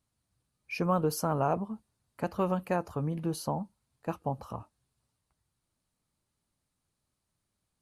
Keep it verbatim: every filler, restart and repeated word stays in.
Chemin de Saint-Labre, quatre-vingt-quatre mille deux cents Carpentras